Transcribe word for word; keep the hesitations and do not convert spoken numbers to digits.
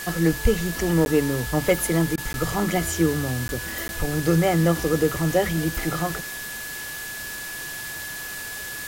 Le Perito Moreno, en fait c'est l'un des plus grands glaciers au monde. Pour vous donner un ordre de grandeur, il est plus grand que